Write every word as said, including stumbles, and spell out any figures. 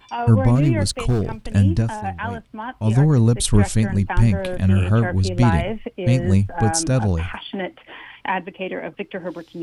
Uh, her body was cold company, and deathly uh, white, Mott, although her lips were faintly pink and her heart was beating, faintly but steadily. Um, a passionate advocator of Victor Herbert's